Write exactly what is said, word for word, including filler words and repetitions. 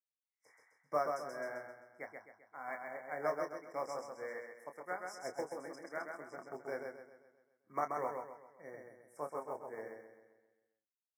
But uh, yeah, I, I love it because of the photographs. I post on Instagram, for example, the macro uh, photo of the